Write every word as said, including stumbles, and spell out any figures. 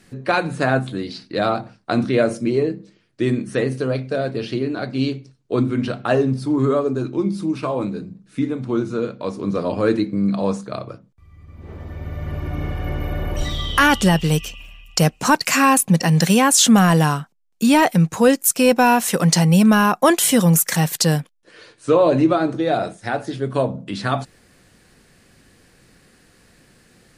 ganz herzlich, ja, Andreas Mehl, den Sales Director der Schelen A G, und wünsche allen Zuhörenden und Zuschauenden viele Impulse aus unserer heutigen Ausgabe. Adlerblick, der Podcast mit Andreas Schmaler, Ihr Impulsgeber für Unternehmer und Führungskräfte. So, lieber Andreas, herzlich willkommen. Ich habe